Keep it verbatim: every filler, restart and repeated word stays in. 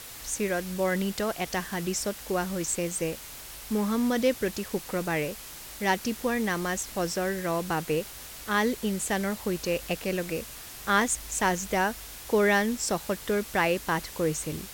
চিৰত বৰ্ণিত এটা হাদিছত কোৱা হৈছে যে মুহাম্মাদে প্ৰতি শুক্ৰবাৰে ৰাতিপুৱাৰ নামাজ ফজৰ ৰ বাবে আল ইনছানৰ সৈতে একেলগে আছ ছাজদা কোৰআন ছসত্তৰ প্ৰায়ে পাঠ কৰিছিল।